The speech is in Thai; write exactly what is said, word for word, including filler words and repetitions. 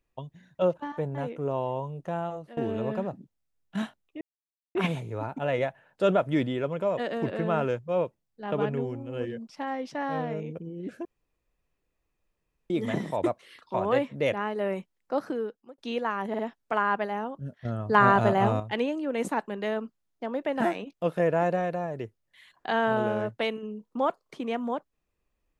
เออใชเป็นนักร้อ่งเเก้าสิบแล้วมันก็แบบออฮะอะไรวะอะไรเงี้ยจนแบบอยู่ดีแล้วมันก็แบเออเออเออบผุดขึ้นมาเลยว่าแบบลาบานูธรรมนูญอะไรนเงี้ยใช่ใช่เออมีอีกไหมขอแบบขโอ้อเด็ยดเด็ดได้เลยก็คือเมื่อกี้ลาใช่ไหมปลาไปแล้วเออลาเออเออเออไปแล้วอันนี้ยังอยู่ในสัตว์เหมือนเดิมยังไม่ไปไหนฮะโอเคได้ได้ได้ดิเออมาเลยเป็นมดทีเนี้ยมด